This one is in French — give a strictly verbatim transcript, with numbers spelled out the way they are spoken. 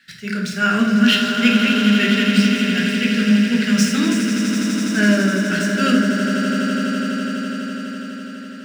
C'était comme ça, oh, moi je suis décrite une nouvelle jalousie, ça n'a strictement aucun sens, euh, parce que